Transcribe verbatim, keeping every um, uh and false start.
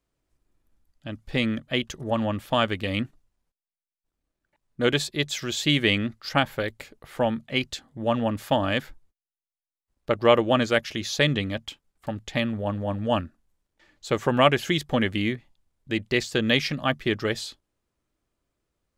and ping eight one one five again. Notice it's receiving traffic from eight one one five, but router one is actually sending it from ten one one one. So from router three's point of view, the destination I P address